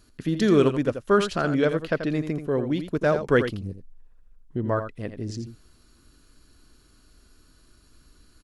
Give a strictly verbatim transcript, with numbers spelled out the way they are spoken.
If you do, it'll be the first time you ever kept anything for a week without breaking it," remarked Aunt Izzie.